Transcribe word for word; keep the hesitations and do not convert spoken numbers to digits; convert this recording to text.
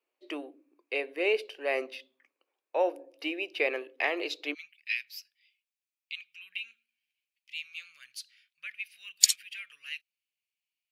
to a vast range of T V channel and streaming apps, including premium ones. But before going future to like